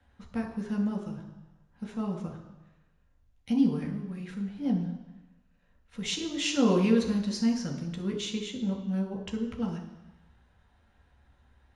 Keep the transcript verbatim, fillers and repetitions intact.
back with her mother, her father, anywhere away from him, for she was sure he was going to say something to which she should not know what to reply.